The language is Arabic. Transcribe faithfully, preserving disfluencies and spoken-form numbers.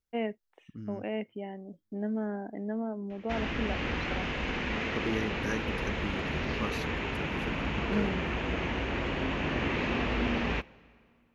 اوقات امم. اوقات يعني، انما انما الموضوع على طول لا بصراحة. طب ايه انت هل بتحبي تروحي الصبح وتروحي في النهار وكده امم. ولا؟